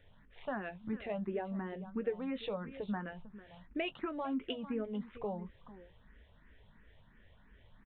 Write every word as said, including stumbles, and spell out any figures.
"Sir," returned the young man, with a reassurance of manner, "make your mind easy on this score.